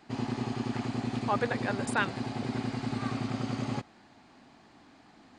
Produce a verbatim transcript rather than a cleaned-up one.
Oh, I've been like, understand.